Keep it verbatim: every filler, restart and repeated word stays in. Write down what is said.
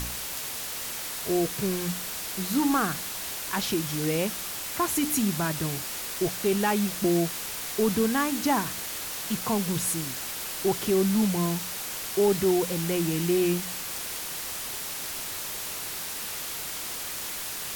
Òkun, Zuma, Àṣejìrẹ́, Fásitì Ìbàdàn, Òkè-Láyípo, Odò Niger, Ìkọgùsì, Òkè Olúmọ, Odò Ẹlẹ́yẹlé.